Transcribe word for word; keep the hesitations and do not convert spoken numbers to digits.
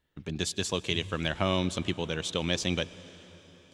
have been dis dislocated from their homes, some people that are still missing. But